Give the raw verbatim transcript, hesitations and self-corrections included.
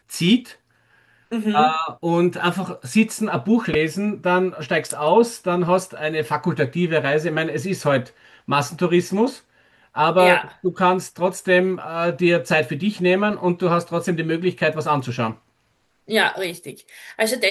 zieht äh, Mhm. und einfach sitzen, ein Buch lesen, dann steigst aus, dann hast eine fakultative Reise. Ich meine, es ist halt Massentourismus, aber Ja. du kannst trotzdem äh, dir Zeit für dich nehmen und du hast trotzdem die Möglichkeit, was anzuschauen. Ja, richtig. Also